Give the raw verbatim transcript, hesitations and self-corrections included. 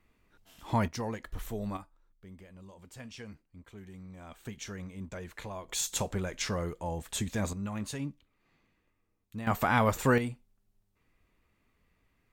Hydraulic Performer, been getting a lot of attention, including uh, featuring in Dave Clarke's Top Electro of two thousand nineteen. Now for hour three.